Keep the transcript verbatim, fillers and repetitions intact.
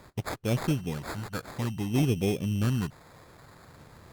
expressive voices that feel believable and memorable.